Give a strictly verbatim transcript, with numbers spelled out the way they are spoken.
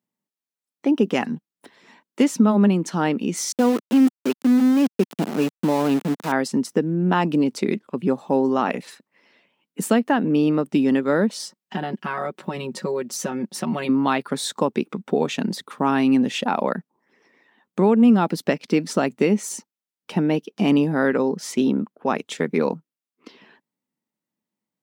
Think again. This moment in time is so insignificantly small in comparison to the magnitude of your whole life. It's like that meme of the universe and an arrow pointing towards some someone in microscopic proportions crying in the shower. Broadening our perspectives like this can make any hurdle seem quite trivial.